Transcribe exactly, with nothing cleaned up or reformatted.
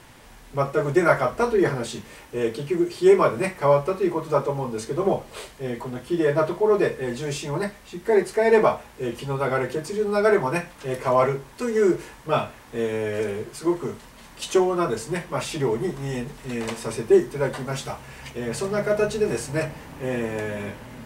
全く出なかったという話、えー、結局冷えまでね変わったということだと思うんですけども、えー、このきれいなところで、えー、重心をねしっかり使えれば、えー、気の流れ血流の流れもね、えー、変わるという、まあえー、すごく貴重なですね、まあ、資料に、えー、させていただきました。えー、そんな形でですね、え